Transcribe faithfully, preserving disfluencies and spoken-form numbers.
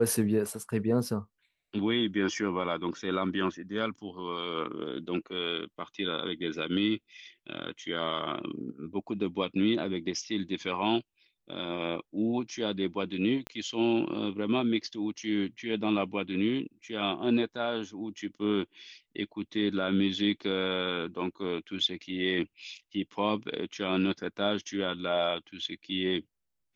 Ouais, c'est bien, ça serait bien ça. Oui, bien sûr, voilà. Donc, c'est l'ambiance idéale pour euh, donc euh, partir avec des amis. Euh, tu as beaucoup de boîtes de nuit avec des styles différents, euh, ou tu as des boîtes de nuit qui sont euh, vraiment mixtes, où tu, tu es dans la boîte de nuit, tu as un étage où tu peux écouter de la musique, euh, donc euh, tout ce qui est hip-hop. Et tu as un autre étage, tu as de la, tout ce qui est